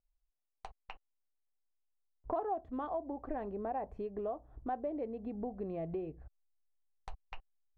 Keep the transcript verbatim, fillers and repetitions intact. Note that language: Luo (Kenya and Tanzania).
Korot ma obuk rangi maratiglo ma bende nigi bugni adek.